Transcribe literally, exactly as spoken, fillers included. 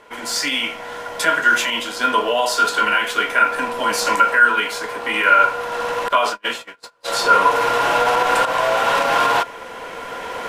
You can see temperature changes in the wall system and actually kind of pinpoint some of the air leaks that could be uh, causing issues. So.